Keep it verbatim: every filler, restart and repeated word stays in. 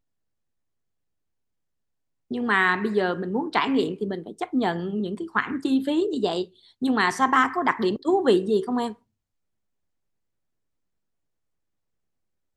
Nhưng mà bây giờ mình muốn trải nghiệm thì mình phải chấp nhận những cái khoản chi phí như vậy. Nhưng mà Sapa có đặc điểm thú vị gì không em?